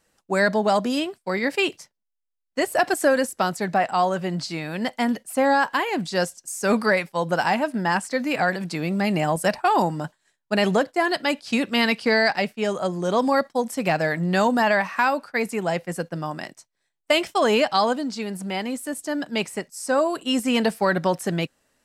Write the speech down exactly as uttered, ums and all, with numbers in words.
wearable well-being for your feet. This episode is sponsored by Olive and June, and Sarah, I am just so grateful that I have mastered the art of doing my nails at home. When I look down at my cute manicure, I feel a little more pulled together, no matter how crazy life is at the moment. Thankfully, Olive and June's Mani system makes it so easy and affordable to make